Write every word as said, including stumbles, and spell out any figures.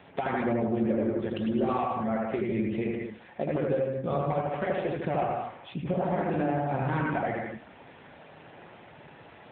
banging on a window, just laughing like pig in kid. Anyway, the, uh, my precious car, she put her hand in her, her handbag,